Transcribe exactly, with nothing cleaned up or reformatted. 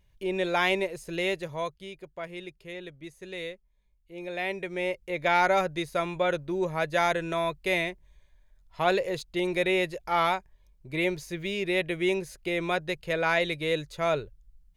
Inline sledge हॉकीक पहिल खेल बिस्ले, इंग्लैंडमे एगारह दिसम्बर दू हजार नओकेँ, हल स्टिंगरेज आ ग्रिम्सबी रेडविंग्स के मध्य खेलायल गेल छल।